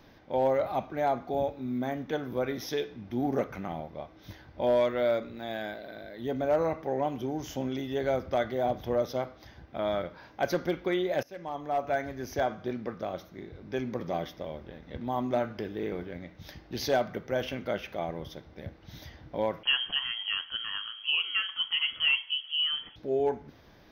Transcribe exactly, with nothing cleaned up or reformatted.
और अपने आप को मेंटल वरी से दूर रखना होगा। और ये मेरा प्रोग्राम ज़रूर सुन लीजिएगा ताकि आप थोड़ा सा अच्छा, फिर कोई ऐसे मामला आएंगे जिससे आप दिल बर्दाश्त दिल बर्दाश्त हो जाएंगे, मामला डिले हो जाएंगे, जिससे आप डिप्रेशन का शिकार हो सकते हैं। और स्पोर्ट